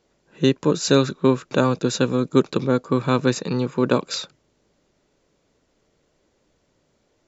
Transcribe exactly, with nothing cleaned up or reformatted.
he put sales growth down to several good tobacco harvests and new products